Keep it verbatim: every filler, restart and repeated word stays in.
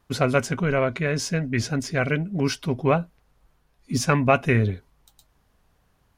Erasmus aldatzeko erabakia ez zen bizantziarren gustukoa izan bate ere.